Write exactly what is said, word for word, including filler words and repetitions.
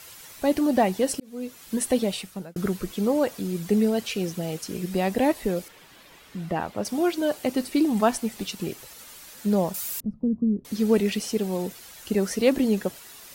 Поэтому да, если вы настоящий фанат группы Кино и до мелочей знаете их биографию, да, возможно, этот фильм вас не впечатлит. Но поскольку его режиссировал Кирилл Серебренников,